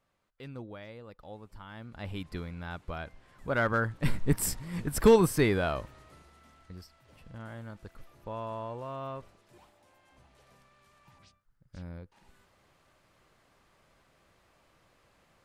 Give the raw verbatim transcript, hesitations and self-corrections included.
in the way like all the time. I hate doing that, but whatever. it's it's cool to see though. I just try not to fall off. Uh,